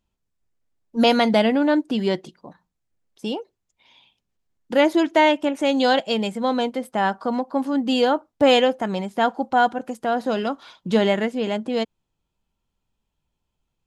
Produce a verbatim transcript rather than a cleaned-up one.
Me mandaron un antibiótico, ¿sí? Resulta de que el señor en ese momento estaba como confundido, pero también estaba ocupado porque estaba solo. Yo le recibí el antibiótico.